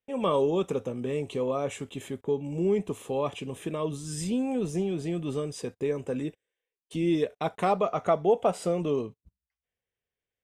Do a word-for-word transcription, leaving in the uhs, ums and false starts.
Tem uma outra também que eu acho que ficou muito forte no finalzinhozinhozinho dos anos setenta ali, que acaba, acabou passando